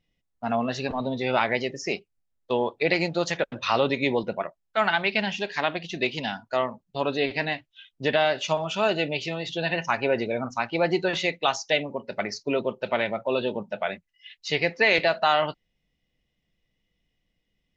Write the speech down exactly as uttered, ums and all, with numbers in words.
মানে অনলাইন শিক্ষার মাধ্যমে যেভাবে আগে যেতেছি, তো এটা কিন্তু হচ্ছে একটা ভালো দিকই বলতে পারো। কারণ আমি এখানে আসলে খারাপে কিছু দেখি না। কারণ ধরো যে এখানে যেটা সমস্যা হয় যে ম্যাক্সিমাম স্টুডেন্ট এখানে ফাঁকিবাজি করে। এখন ফাঁকিবাজি তো সে ক্লাস টাইমে করতে পারে, স্কুলেও করতে পারে বা কলেজেও করতে পারে। সেক্ষেত্রে এটা তার